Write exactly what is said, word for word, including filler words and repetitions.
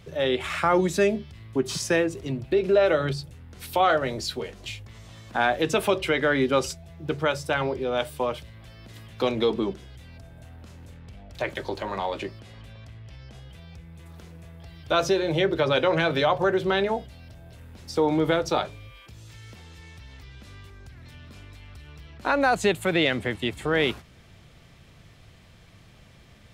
a housing which says in big letters, firing switch. Uh, it's a foot trigger, you just depress down with your left foot, gun go boom. Technical terminology. That's it in here because I don't have the operator's manual, so we'll move outside. And that's it for the M fifty-three.